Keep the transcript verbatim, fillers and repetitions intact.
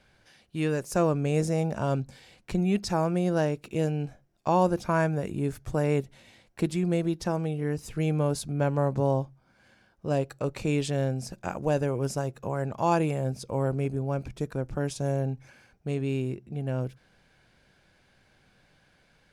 you. That's so amazing. Um, can you tell me, like, in all the time that you've played, could you maybe tell me your three most memorable, like, occasions, uh, whether it was like, or an audience, or maybe one particular person, maybe, you know.